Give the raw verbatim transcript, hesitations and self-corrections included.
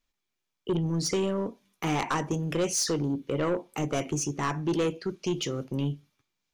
Il museo è ad ingresso libero ed è visitabile tutti i giorni.